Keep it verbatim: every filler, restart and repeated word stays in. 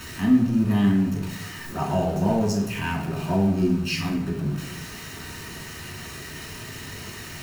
خندیدند و آواز طبل‌های ایشان ببود.